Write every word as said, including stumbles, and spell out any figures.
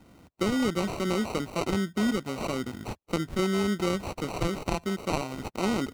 They're your destination for unbeatable savings, from premium gifts to show-stopping sales and